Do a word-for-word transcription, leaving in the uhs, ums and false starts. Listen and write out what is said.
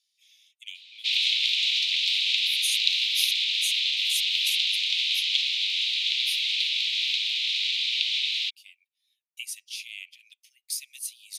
Disadvantage and the proximity is